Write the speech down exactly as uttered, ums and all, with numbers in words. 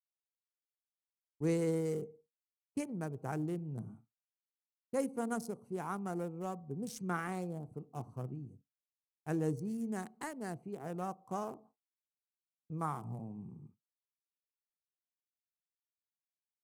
وكلمة بتعلمنا كيف نثق في عمل الرب، مش معايا، في الآخرين الذين أنا في علاقة معهم.